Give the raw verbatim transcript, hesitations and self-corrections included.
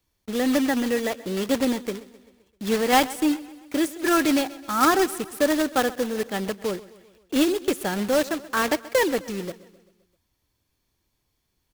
ഇംഗ്ലണ്ടും തമ്മിലുള്ള ഏകദിനത്തിൽ യുവരാജ് സിംഗ് ക്രിസ് ബ്രോഡിനെ ആറ് സിക്സറുകൾ പറത്തുന്നത് കണ്ടപ്പോൾ എനിക്ക് സന്തോഷം അടക്കാൻ പറ്റിയില്ല.